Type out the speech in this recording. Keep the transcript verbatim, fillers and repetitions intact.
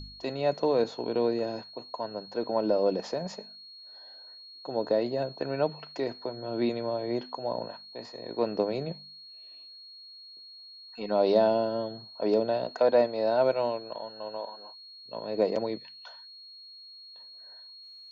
tenía todo eso, pero ya después cuando entré como en la adolescencia, como que ahí ya terminó porque después me vine a vivir como a una especie de condominio y no había, había una cabra de mi edad, pero no, no, no, no, no me caía muy bien.